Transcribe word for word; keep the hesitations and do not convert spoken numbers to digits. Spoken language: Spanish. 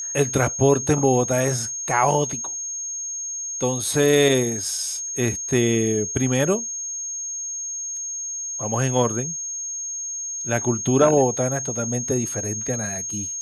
El transporte en Bogotá es caótico. Entonces, este, primero, vamos en orden. La cultura Dale. bogotana es totalmente diferente a la de aquí.